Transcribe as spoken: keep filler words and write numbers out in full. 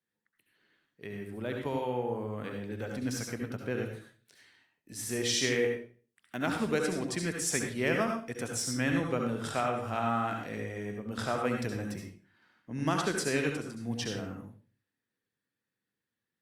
ואולי פה, לדעתי נסכם את הפרק, זה שאנחנו בעצם רוצים לצייר את עצמנו במרחב, ה, במרחב האינטרנטי. ממש לצייר את הדמות שלנו.